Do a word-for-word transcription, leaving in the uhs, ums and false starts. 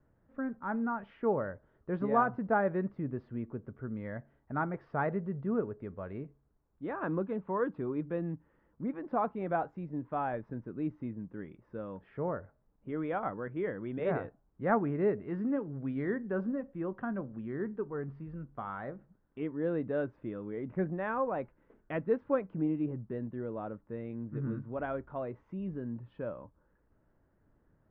different? I'm not sure. There's a yeah. lot to dive into this week with the premiere, and I'm excited to do it with you, buddy. Yeah, I'm looking forward to it. We've been we've been talking about season five since at least season three. So sure, here we are. We're here. We made yeah. it. Yeah, we did. Isn't it weird? Doesn't it feel kind of weird that we're in season five? It really does feel weird because now, like, at this point, Community had been through a lot of things. Mm-hmm. It was what I would call a seasoned show.